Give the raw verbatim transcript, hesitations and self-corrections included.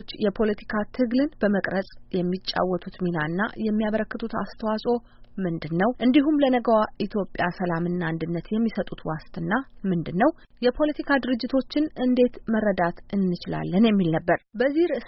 የፖለቲካ ትግልን በመቅረጽ የሚጫወቱት ሚናና የሚያበረክቱት አስተዋጽኦ ምንድነው? እንዲሁም ለነገዋ ኢትዮጵያ ሰላምና አንድነት የሚሰጡት ዋስትና ምንድነው? የፖለቲካ ድርጅቶችን እንዴት መረዳት እንችላለን የሚል ነበር። በዚህ